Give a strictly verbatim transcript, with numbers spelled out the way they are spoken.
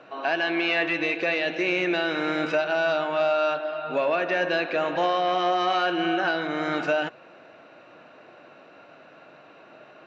ألم يجدك يتيما فآوى ووجدك ضالا فهدى